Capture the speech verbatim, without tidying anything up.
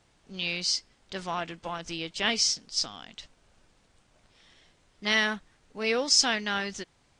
news divided by the adjacent side. Now, we also know that